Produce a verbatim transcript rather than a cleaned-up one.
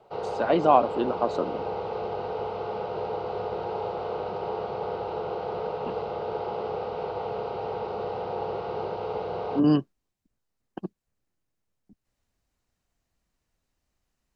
بس عايز اعرف ايه اللي حصل ده. امم